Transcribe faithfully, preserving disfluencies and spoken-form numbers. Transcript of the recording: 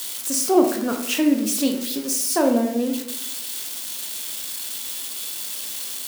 The stork could not truly sleep, she was so lonely.